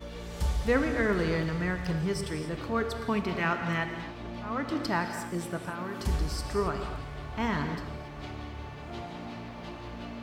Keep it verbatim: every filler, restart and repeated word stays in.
Very early in American history, the courts pointed out that the power to tax is the power to destroy, and